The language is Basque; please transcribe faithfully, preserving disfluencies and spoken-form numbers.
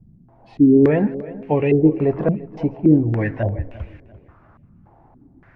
Zioen oraindik letra txikiagoetan.